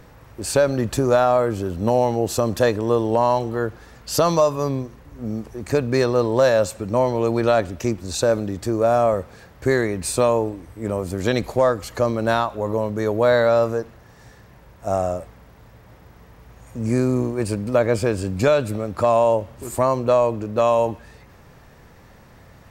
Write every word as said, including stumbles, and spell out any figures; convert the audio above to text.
seventy-two hours is normal. Some take a little longer. Some of them, it could be a little less, but normally we like to keep the seventy-two hour period. So, you know, if there's any quirks coming out, we're going to be aware of it. Uh, you, it's a, like I said, it's a judgment call from dog to dog.